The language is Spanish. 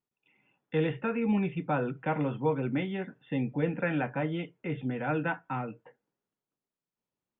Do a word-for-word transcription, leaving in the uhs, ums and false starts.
El Estadio Municipal Carlos Vogelmeier se encuentra en la calle Esmeralda Alt.